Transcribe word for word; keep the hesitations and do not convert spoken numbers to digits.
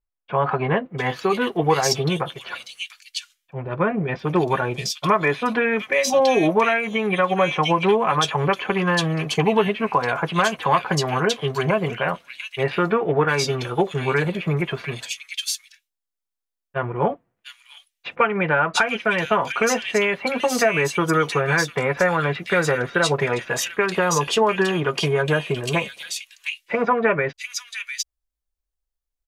정확하게는 메소드 오버라이딩이 맞겠죠. 정답은 메소드 오버라이딩. 아마 메소드 빼고 오버라이딩이라고만 적어도 아마 정답 처리는 대부분 해줄 거예요. 하지만 정확한 용어를 공부를 해야 되니까요. 메소드 오버라이딩이라고 공부를 해주시는 게 좋습니다. 다음으로 십 번입니다. 파이썬에서 클래스의 생성자 메소드를 구현할 때 사용하는 식별자를 쓰라고 되어 있어요. 식별자, 뭐 키워드 이렇게 이야기할 수 있는데 생성자 메소드